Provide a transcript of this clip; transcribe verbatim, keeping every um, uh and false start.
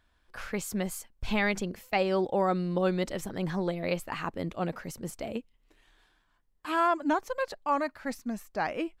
Christmas parenting fail or a moment of something hilarious that happened on a Christmas day? Um, not so much on a Christmas day,